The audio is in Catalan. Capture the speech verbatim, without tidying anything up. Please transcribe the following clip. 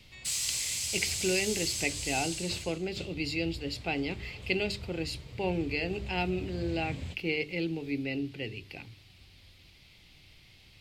excloent respecte a altres formes o visions d'Espanya que no es corresponguen amb la que el moviment predica.